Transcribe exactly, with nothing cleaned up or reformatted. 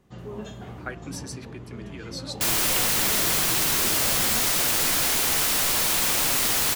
Halten Sie sich bitte mit Ihrer System.